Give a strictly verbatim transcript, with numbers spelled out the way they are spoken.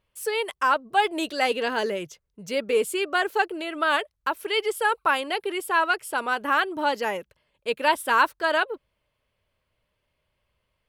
सुनि आब बड़ नीक लागि रहल अछि जे बेसी बर्फक निर्माण आ फ्रिजसँ पानिक रिसावक समाधान भऽ जायत, एकरा साफ करब।